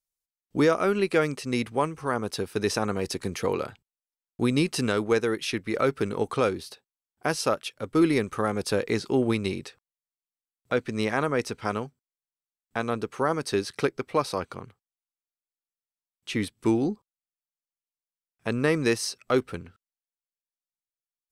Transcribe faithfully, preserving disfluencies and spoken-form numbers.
We are only going to need one parameter for this animator controller. We need to know whether it should be open or closed. As such, a Boolean parameter is all we need. Open the Animator panel, and under Parameters, click the plus icon. Choose Bool, and name this Open.